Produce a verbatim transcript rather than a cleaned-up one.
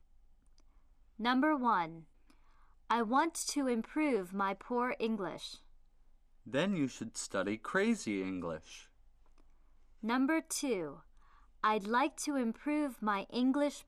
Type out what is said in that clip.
Number one. I want to improve my poor English. Then you should study crazy English. Number two. I'd like to improve my English